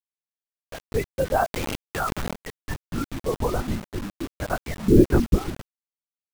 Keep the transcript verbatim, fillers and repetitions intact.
Questa data inizialmente il popolamento di tutta la pianura campana.